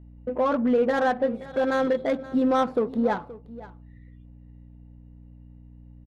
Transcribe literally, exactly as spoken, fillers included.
एक और ब्लेडर आता है जिसका नाम रहता है कीमा सोकिया।